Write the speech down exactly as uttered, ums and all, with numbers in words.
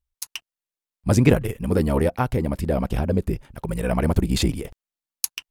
Mazingira Day nĩ mũthenya ũrĩa Akenya matindaga makĩhanda mĩtĩ na kũmenyerera marĩa matũrigicĩirie.